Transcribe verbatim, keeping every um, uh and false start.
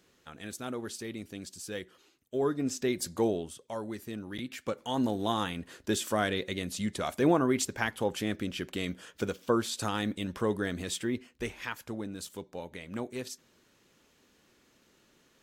And it's not overstating things to say Oregon State's goals are within reach, but on the line this Friday against Utah. If they want to reach the Pac twelve championship game for the first time in program history, they have to win this football game. No ifs,